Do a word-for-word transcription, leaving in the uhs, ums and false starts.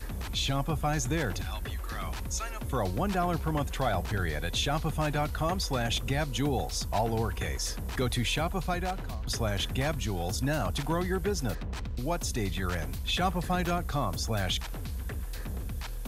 Shopify's there to help you grow. Sign up for a one dollar per month trial period at shopify.com slash gabjules, all lowercase. Go to shopify.com slash gabjules now to grow your business. What stage you're in. Shopify.com slash